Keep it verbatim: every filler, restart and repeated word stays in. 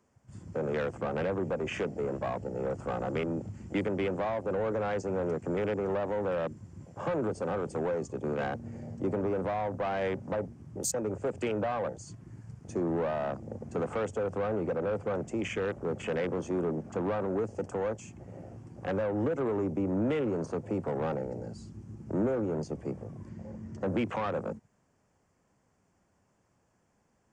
in the Earth Run, and everybody should be involved in the Earth Run. I mean, you can be involved in organizing on your community level. There are hundreds and hundreds of ways to do that. You can be involved by, by sending fifteen dollars to, uh, to the first Earth Run. You get an Earth Run t-shirt, which enables you to, to run with the torch. And there'll literally be millions of people running in this. Millions of people. And be part of it.